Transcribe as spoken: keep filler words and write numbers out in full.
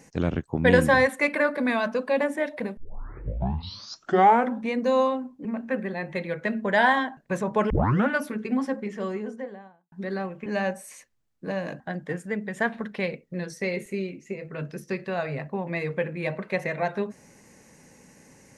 Te la Pero recomiendo. ¿sabes qué creo que me va a tocar hacer? Creo buscar viendo desde la anterior temporada, pues o por lo menos los últimos episodios de la, de la última, las, la- antes de empezar, porque no sé si, si de pronto estoy todavía como medio perdida, porque hace rato